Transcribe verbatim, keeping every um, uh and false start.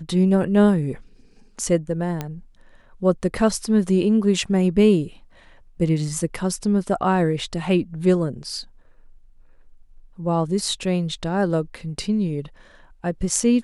"Do not know," said the man, "what the custom of the English may be, but it is the custom of the Irish to hate villains." While this strange dialogue continued, I perceived